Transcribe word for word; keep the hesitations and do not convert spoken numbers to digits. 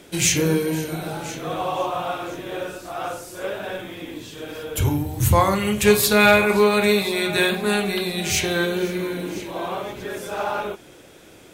طوفان که سر بریده نمیشه